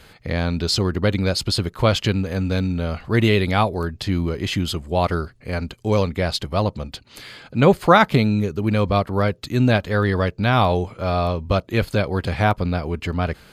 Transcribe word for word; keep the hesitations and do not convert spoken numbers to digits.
And uh, so we're debating that specific question and then uh, radiating outward to uh, issues of water and oil and gas development. No fracking that we know about right in that area right now, uh, but if that were to happen, that would dramatically